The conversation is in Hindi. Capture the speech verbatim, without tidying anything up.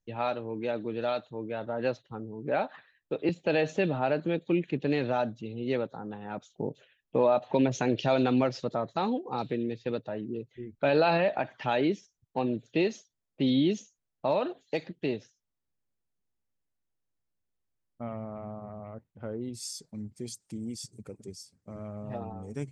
बिहार हो गया, गुजरात हो गया, राजस्थान हो गया। तो इस तरह से भारत में कुल कितने राज्य हैं ये बताना है आपको। तो आपको मैं संख्या और नंबर्स बताता हूँ, आप इनमें से बताइए। ठीक। पहला है अट्ठाईस, उनतीस, तीस और इकतीस। अट्ठाईस, उनतीस, तीस, इकतीस। हाँ मेरे